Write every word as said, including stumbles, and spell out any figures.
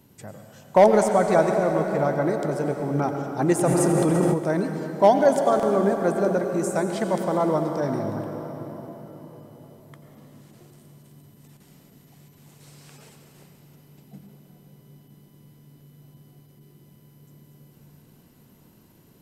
Congress party అధికారంలోకి రాగానే ప్రజలకు ఉన్న అన్ని సమస్యలు తొలగిపోతాయని, కాంగ్రెస్ పాలనలోనే ప్రజలందరికీ సంక్షేమ ఫలాలు అందుతాయని అన్నారు.